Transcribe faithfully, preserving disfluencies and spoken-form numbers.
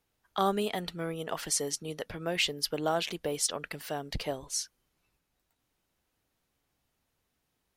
Army and Marine officers knew that promotions were largely based on confirmed kills.